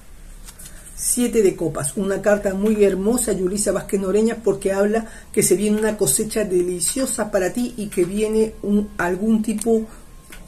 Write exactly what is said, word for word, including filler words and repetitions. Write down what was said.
Siete de copas, una carta muy hermosa, Yulisa Vázquez Noreña, porque habla que se viene una cosecha deliciosa para ti y que viene un, algún tipo